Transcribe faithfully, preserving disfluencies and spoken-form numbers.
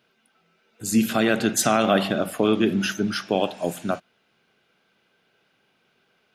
Sie feierte zahlreiche Erfolge im Schwimmsport auf